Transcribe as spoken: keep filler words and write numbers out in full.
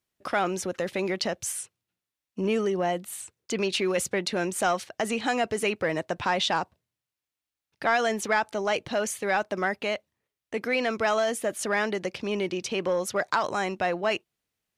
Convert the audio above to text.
crumbs with their fingertips. Newlyweds, Dimitri whispered to himself as he hung up his apron at the pie shop. Garlands wrapped the light posts throughout the market. The green umbrellas that surrounded the community tables were outlined by white